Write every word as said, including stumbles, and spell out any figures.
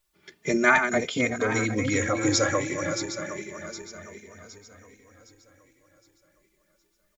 And that, I can't believe, will be a healthy, is a healthy organization.